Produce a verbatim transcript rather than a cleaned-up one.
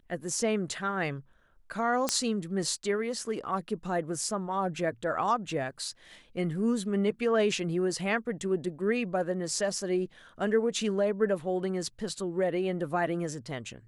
At the same time, Carl seemed mysteriously occupied with some object or objects in whose manipulation he was hampered to a degree by the necessity under which he labored of holding his pistol ready and dividing his attention.